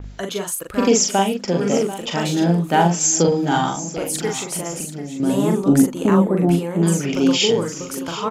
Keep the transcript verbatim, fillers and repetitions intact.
It is vital that China does so now that Scripture says man looks at the outward appearance, but the Lord looks at the heart.